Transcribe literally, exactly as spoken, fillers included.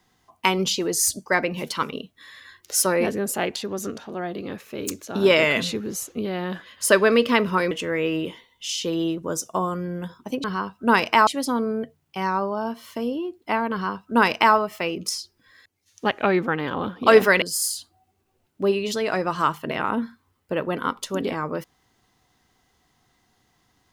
and she was grabbing her tummy. So I was going to say she wasn't tolerating her feeds. Either, yeah. She was, yeah. So when we came home, she was on, I think, and a half. No, hour, she was on hour feed, hour and a half. No, hour feeds. Like over an hour. Yeah. Over an hour. We're usually over half an hour, but it went up to an yeah. hour.